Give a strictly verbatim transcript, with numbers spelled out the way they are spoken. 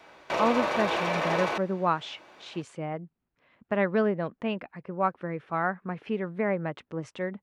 All the fresher and better for the wash, she said. But I really don't think I could walk very far. My feet are very much blistered.